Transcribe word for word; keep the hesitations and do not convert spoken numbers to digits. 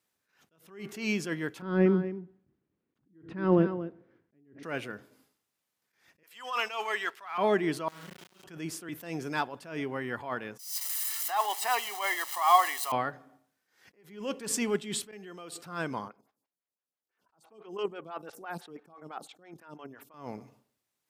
The three T's are your time, your talent, and your treasure. If you want to know where your priorities are, look to these three things, and that will tell you where your heart is. That will tell you where your priorities are. If you look to see what you spend your most time on. I spoke a little bit about this last week, talking about screen time on your phone.